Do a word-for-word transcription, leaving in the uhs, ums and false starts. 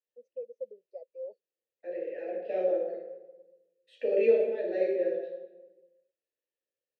उसकी वजह से डूब जाते हो। अरे यार क्या बात कर, स्टोरी ऑफ माय लाइफ यार।